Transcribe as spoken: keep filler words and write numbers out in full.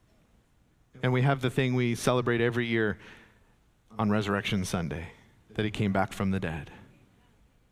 And we have the thing we celebrate every year on Resurrection Sunday, that he came back from the dead.